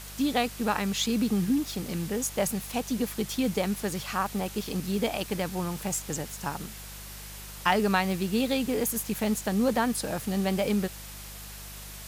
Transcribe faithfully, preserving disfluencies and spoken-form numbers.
direkt über einem schäbigen Hühnchenimbiss, dessen fettige Frittierdämpfe sich hartnäckig in jede Ecke der Wohnung festgesetzt haben. Allgemeine W G-Regel ist es, die Fenster nur dann zu öffnen, wenn der Imbiss